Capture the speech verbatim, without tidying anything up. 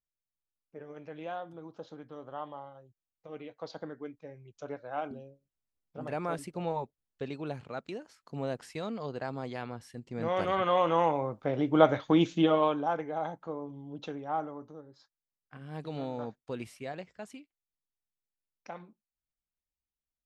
pero en realidad me gusta sobre todo drama, historias, cosas que me cuenten historias reales, drama ¿Drama así histórico. como películas rápidas, como de acción, o drama ya más No, no, sentimental? no, no, no, películas de juicio largas, con mucho diálogo, todo eso. Ah, No, no, como policiales casi. cam-